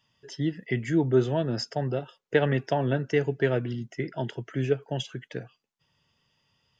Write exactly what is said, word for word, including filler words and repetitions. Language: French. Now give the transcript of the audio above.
Cette initiative est due au besoin d'un standard permettant l'interopérabilité entre plusieurs constructeurs.